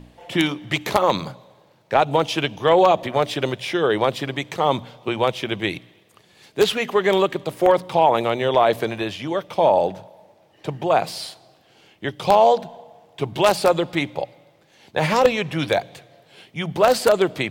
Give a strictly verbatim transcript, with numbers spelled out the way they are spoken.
to become. God wants you to grow up. He wants you to mature. He wants you to become who he wants you to be. This week, we're going to look at the fourth calling on your life, and it is you are called to bless. You're called to bless other people. Now, how do you do that? You bless other people